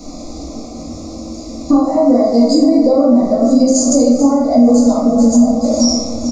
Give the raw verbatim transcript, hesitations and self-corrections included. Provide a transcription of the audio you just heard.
However, the Cuban government refused to take part and was not represented.